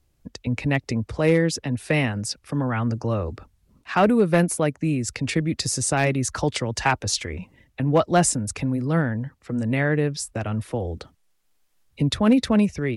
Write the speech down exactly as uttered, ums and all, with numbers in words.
in connecting players and fans from around the globe. How do events like these contribute to society's cultural tapestry, and what lessons can we learn from the narratives that unfold? In twenty twenty-three,